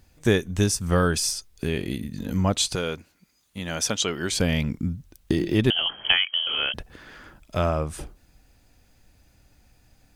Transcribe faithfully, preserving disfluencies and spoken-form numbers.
The, this verse, uh, much to, you know, essentially what you're saying, it, it is of